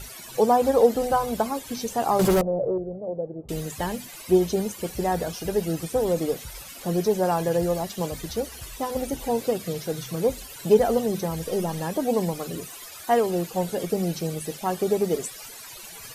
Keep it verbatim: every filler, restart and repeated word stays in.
Olayları olduğundan daha kişisel algılamaya eğilimli olabildiğimizden vereceğimiz tepkiler de aşırı ve duygusal olabilir. Kalıcı zararlara yol açmamak için kendimizi kontrol etmeye çalışmalı, geri alamayacağımız eylemlerde bulunmamalıyız. Her olayı kontrol edemeyeceğimizi fark edebiliriz.